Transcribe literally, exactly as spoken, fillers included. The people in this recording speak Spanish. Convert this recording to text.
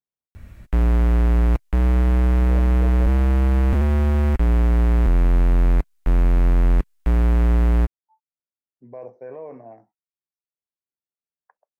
Barcelona.